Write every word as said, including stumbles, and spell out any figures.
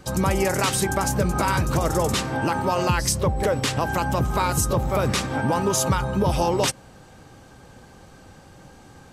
Mae i'r rap sy'n bast yn banc o rwm Lac wa lag stokken, a frat wa fat stoffen Wan o smat wa holo